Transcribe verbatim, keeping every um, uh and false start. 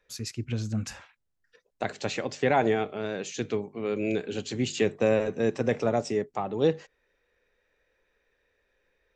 rosyjski prezydent. Tak, w czasie otwierania szczytu rzeczywiście te, te deklaracje padły.